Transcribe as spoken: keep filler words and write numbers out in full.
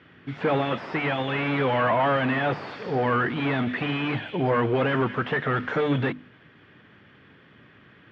You fill out C L E or R N S or E M P or whatever particular code that